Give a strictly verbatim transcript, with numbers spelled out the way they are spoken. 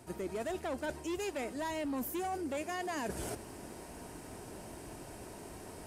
Ferretería del Cauca y vive la emoción de ganar.